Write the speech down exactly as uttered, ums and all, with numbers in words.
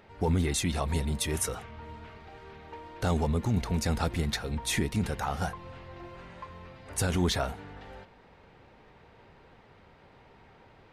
我们也需要面临抉择，但我们共同将它变成确定的答案。在路上，